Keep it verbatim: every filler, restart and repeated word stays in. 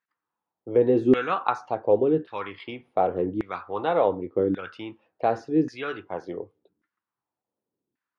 ونزوئلا از تکامل تاریخی، فرهنگی و هنر آمریکای لاتین تأثیر زیادی پذیرفت.